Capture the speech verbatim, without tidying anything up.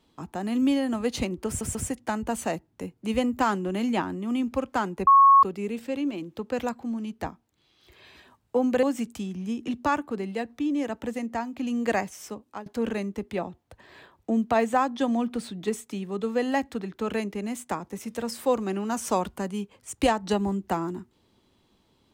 nel millenovecentosettantasette, diventando negli anni un importante punto di riferimento per la comunità. Ombrosi tigli, il Parco degli Alpini rappresenta anche l'ingresso al torrente Piot, un paesaggio molto suggestivo dove il letto del torrente in estate si trasforma in una sorta di spiaggia montana.